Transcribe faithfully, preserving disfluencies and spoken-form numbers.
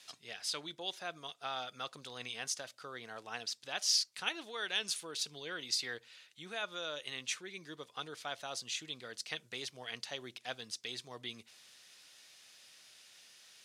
Yeah, so we both have uh, Malcolm Delaney and Steph Curry in our lineups. But that's kind of where it ends for similarities here. You have a, an intriguing group of under five thousand shooting guards, Kent Bazemore and Tyreek Evans. Bazemore being